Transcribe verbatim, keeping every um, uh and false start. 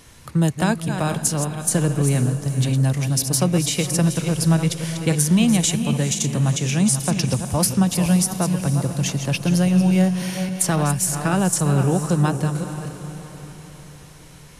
My tak i bardzo celebrujemy ten dzień na różne sposoby i dzisiaj chcemy trochę rozmawiać, jak zmienia się podejście do macierzyństwa, czy do postmacierzyństwa, bo pani doktor się też tym zajmuje. Cała skala, całe ruchy matek.